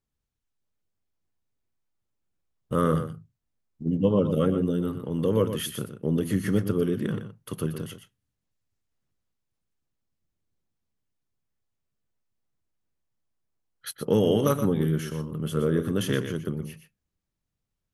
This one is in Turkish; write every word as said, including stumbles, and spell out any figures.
Ha. Bunda vardı, aynen aynen. Onda vardı işte. Ondaki hükümet de böyleydi ya. Totaliter. İşte o, o aklıma geliyor şu anda. Mesela yakında şey yapacak demek ki.